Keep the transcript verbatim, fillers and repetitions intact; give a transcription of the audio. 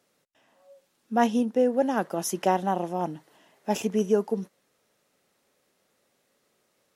Mae hi'n byw yn agos i Gaernarfon, felly bydd hi o gwmpas